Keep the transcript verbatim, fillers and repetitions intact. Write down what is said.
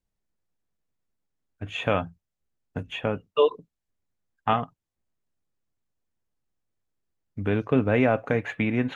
अच्छा। अच्छा तो हाँ, बिल्कुल भाई, आपका एक्सपीरियंस